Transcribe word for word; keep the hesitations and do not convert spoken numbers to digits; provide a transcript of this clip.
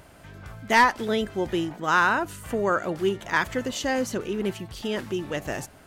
That link will be live for a week after the show, so even if you can't be with us,